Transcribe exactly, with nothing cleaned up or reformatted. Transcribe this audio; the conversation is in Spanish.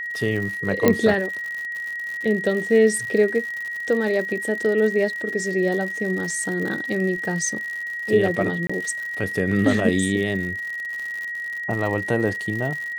Sí, me Eh, consta. claro, entonces creo que tomaría pizza todos los días porque sería la opción más sana en mi caso y Sí, la que aparte, más me gusta. pues teniéndola ahí Sí, en, a la vuelta de la esquina.